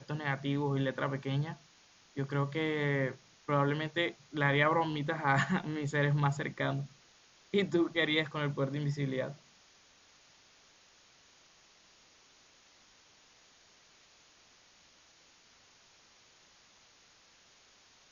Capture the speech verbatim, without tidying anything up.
estos negativos y letra pequeña, yo creo que probablemente le haría bromitas a mis seres más cercanos. ¿Y tú qué harías con el poder de invisibilidad?